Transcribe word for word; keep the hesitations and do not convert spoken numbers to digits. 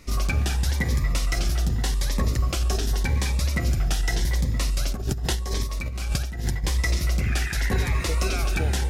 Lapo,